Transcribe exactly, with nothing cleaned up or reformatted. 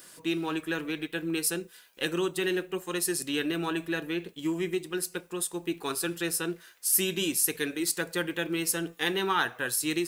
protein molecular weight determination, एग्रोथ gel electrophoresis DNA molecular weight, UV visible spectroscopy concentration, CD secondary structure determination, NMR tertiary